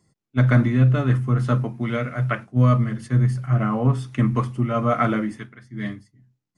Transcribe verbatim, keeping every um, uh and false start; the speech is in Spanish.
La candidata de Fuerza Popular atacó a Mercedes Araoz, quien postulaba a la vicepresidencia.